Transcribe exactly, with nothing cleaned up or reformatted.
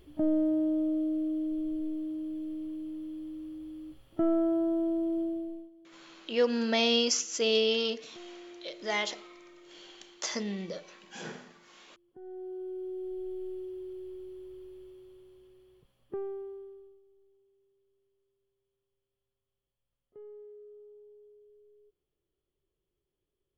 You may see that turned.